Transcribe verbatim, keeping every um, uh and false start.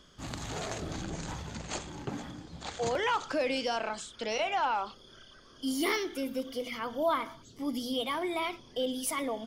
Hola, querida rastrera. Y antes de que el jaguar pudiera hablar, Elisa lo